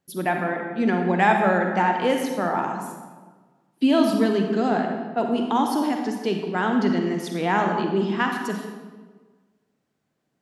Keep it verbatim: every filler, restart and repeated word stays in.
whatever, you know, whatever that is for us, feels really good. But we also have to stay grounded in this reality. We have to